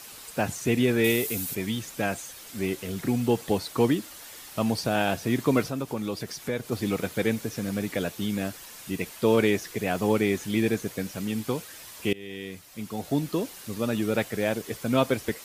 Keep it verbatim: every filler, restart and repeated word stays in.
esta serie de entrevistas de El Rumbo Post-COVID. Vamos a seguir conversando con los expertos y los referentes en América Latina, directores, creadores, líderes de pensamiento, que en conjunto nos van a ayudar a crear esta nueva perspectiva